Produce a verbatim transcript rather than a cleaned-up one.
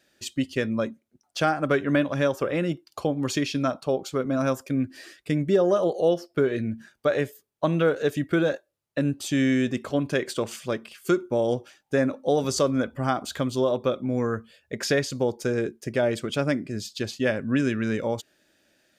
speaking, like chatting about your mental health or any conversation that talks about mental health can can be a little off-putting. But if under if you put it into the context of like football, then all of a sudden it perhaps comes a little bit more accessible to to guys, which I think is just yeah really really awesome.